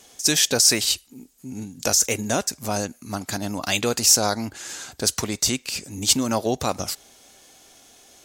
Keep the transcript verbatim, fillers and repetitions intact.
dass sich das ändert, weil man kann ja nur eindeutig sagen, dass Politik nicht nur in Europa, aber